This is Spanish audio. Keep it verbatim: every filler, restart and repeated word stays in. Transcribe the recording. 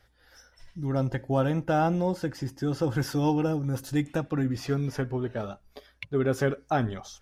Durante cuarenta anos existió sobre su obra una estricta prohibición de ser publicada, debería ser años.